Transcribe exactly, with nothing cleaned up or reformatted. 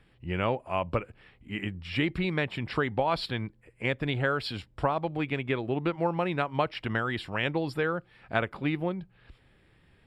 You know, uh, but J P mentioned Trey Boston. Anthony Harris is probably going to get a little bit more money, not much. Demarius Randall is there out of Cleveland.